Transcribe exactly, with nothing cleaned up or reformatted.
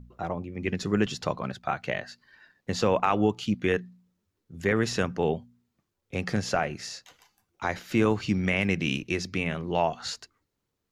I don't even get into religious talk on this podcast. And so I will keep it very simple and concise. I feel humanity is being lost